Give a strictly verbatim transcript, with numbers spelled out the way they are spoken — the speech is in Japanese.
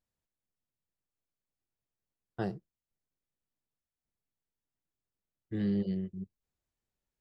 はい。うーん。